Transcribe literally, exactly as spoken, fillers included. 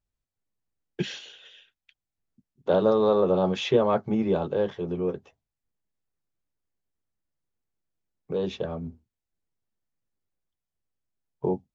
لا لا لا لا، ده انا همشيها معاك ميري على الاخر دلوقتي. ماشي يا عم.